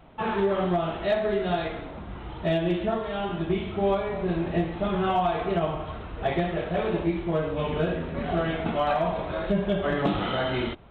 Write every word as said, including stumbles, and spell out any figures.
We run every night, and they turn me on to the Beach Boys, and, and somehow I, you know, I guess I play with the Beach Boys a little bit starting tomorrow. Are you on the